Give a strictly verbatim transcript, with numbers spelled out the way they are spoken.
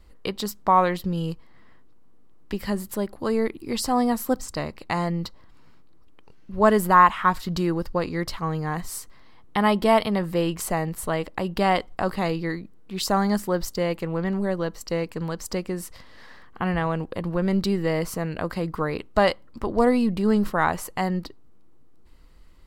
it just bothers me because it's like, well, you're you're selling us lipstick, and what does that have to do with what you're telling us? And I get in a vague sense, like, I get, okay, you're you're selling us lipstick, and women wear lipstick, and lipstick is, I don't know, and, and women do this, and okay, great. But but what are you doing for us? And